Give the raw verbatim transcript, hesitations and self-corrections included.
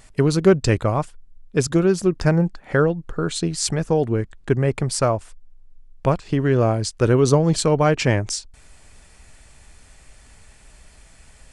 It was a good takeoff, as good as Lieutenant Harold Percy Smith Oldwick could make himself, but he realized that it was only so by chance.